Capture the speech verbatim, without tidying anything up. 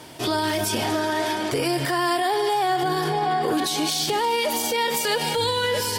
Платье, ты королева, учащает сердце пульс.